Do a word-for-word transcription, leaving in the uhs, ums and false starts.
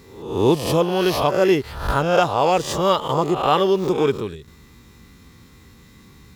ঝলমলে সকালে ঠান্ডা হাওয়ার ছোঁয়া আমাকে প্রাণবন্ত করে তোলে।